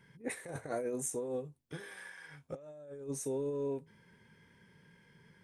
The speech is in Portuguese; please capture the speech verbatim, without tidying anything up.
Eu sou. Ah, eu sou.